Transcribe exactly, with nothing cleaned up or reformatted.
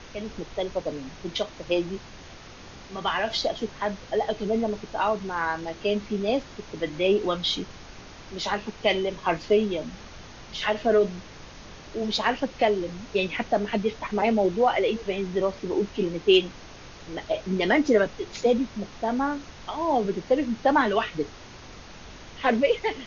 كانت مختلفة تمامًا، كنت شخص هادي، ما باعرفش أشوف حد لأ كمان لمّا كنت أقعد مع مكان فيه ناس كنت باتضايق وأمشي، مش عارفة أتكلم حرفيًا، مش عارفة أرُد، ومش عارفة أتكلم، يعني حتى أمّا حد يفتح معايا موضوع ألاقيني باهز راسي باقول كلمتين، م إنما أنتِ لمّا بتتسابي في مجتمع آه، بتتسابي في مجتمع لوحدِك، حرفيًا